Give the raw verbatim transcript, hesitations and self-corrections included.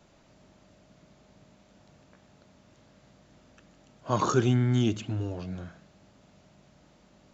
Охренеть можно!